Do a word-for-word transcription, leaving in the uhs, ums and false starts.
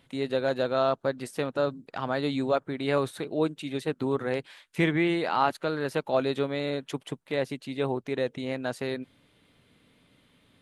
है जगह जगह पर, जिससे मतलब हमारी जो युवा पीढ़ी है उससे उन चीज़ों से दूर रहे। फिर भी आजकल जैसे कॉलेजों में छुप छुप के ऐसी चीज़ें होती रहती हैं, नशे।